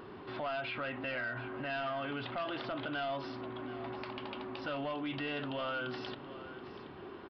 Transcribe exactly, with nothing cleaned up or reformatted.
flash right there. Now, it was probably something else, so what we did was